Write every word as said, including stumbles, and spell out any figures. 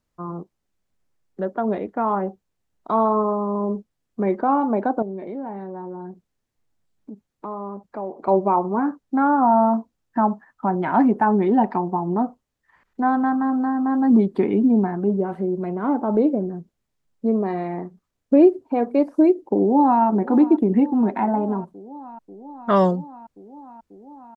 Ờ, để tao nghĩ coi. Ờ, mày có mày có từng nghĩ là là là ờ, cầu cầu vồng á nó ờ, không, hồi nhỏ thì tao nghĩ là cầu vồng nó nó nó nó nó nó, nó di chuyển, nhưng mà bây giờ thì mày nói là tao biết rồi nè. Nhưng mà thuyết theo cái thuyết của ờ, mày có biết cái truyền thuyết của người Ireland không? Ờ,